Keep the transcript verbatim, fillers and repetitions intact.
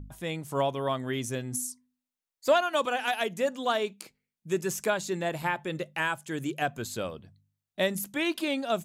laughing for all the wrong reasons. So I don't know, but I, I did like the discussion that happened after the episode. And speaking of